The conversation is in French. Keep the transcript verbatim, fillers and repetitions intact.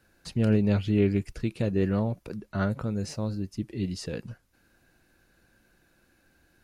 Transmettre l'énergie électrique à des lampes à incandescence de type Edison.